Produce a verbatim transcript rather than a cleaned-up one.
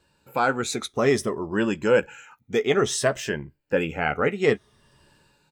five or six plays that were really good. The interception that he had, right? He had